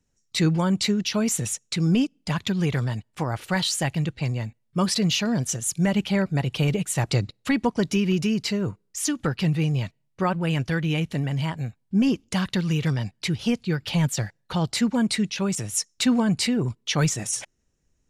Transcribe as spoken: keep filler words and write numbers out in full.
two one two Choices to meet Doctor Lederman for a fresh second opinion. Most insurances, Medicare, Medicaid accepted. Free booklet D V D too. Super convenient. Broadway and thirty-eighth in Manhattan. Meet Doctor Lederman to hit your cancer. Call two one two Choices. two one two Choices.